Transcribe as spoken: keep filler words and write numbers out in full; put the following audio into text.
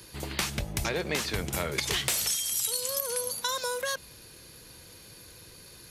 I don't mean to impose.